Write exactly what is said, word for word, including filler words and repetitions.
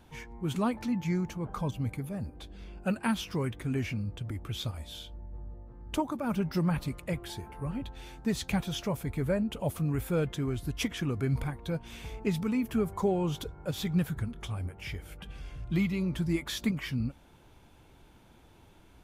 was likely due to a cosmic event, an asteroid collision to be precise. Talk about a dramatic exit, right? This catastrophic event, often referred to as the Chicxulub impactor, is believed to have caused a significant climate shift, leading to the extinction